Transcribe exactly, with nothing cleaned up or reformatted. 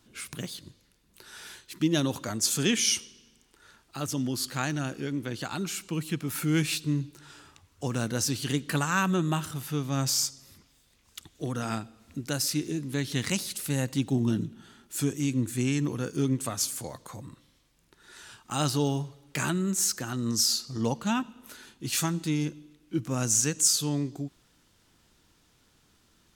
sprechen. Ich bin ja noch ganz frisch, also muss keiner irgendwelche Ansprüche befürchten oder dass ich Reklame mache für was oder dass hier irgendwelche Rechtfertigungen für irgendwen oder irgendwas vorkommen. Also ganz, ganz locker. Ich fand die Übersetzung gut.